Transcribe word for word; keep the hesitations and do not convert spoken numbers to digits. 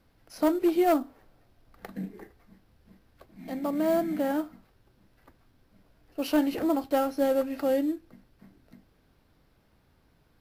Zombie hier. Enderman, wer? Wahrscheinlich immer noch derselbe wie vorhin.